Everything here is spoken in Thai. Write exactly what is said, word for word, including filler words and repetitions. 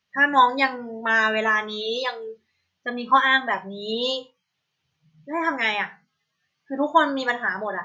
ถ้าน้องยังมาเวลานี้ยังจะมีข้ออ้างแบบนี้ให้ทำไงอ่ะคือทุกคนมีปัญหาหมดอ่ะ